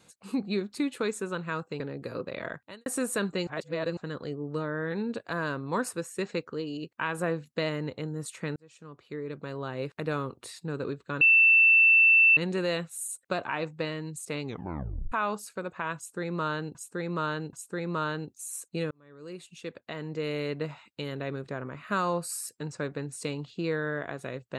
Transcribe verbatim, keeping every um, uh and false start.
You have two choices on how things are going to go there. And this is something I've definitely learned, um, more specifically as I've been in this transitional period of my life. I don't know that we've gone into this, but I've been staying at my house for the past three months, three months, three months. You know, my relationship ended and I moved out of my house. And so I've been staying here as I've been